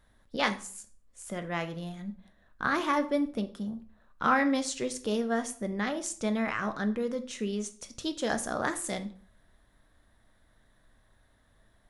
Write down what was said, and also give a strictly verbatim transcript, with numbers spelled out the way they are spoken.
"Yes," said Raggedy Ann, "I have been thinking. Our mistress gave us the nice dinner out under the trees to teach us a lesson."